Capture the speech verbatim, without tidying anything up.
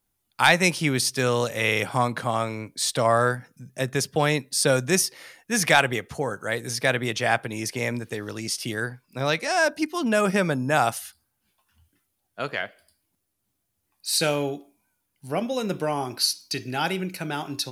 I think he was still a Hong Kong star at this point. So this this has got to be a port, right? This has got to be a Japanese game that they released here. They're like, ah, people know him enough. Okay. So Rumble in the Bronx did not even come out until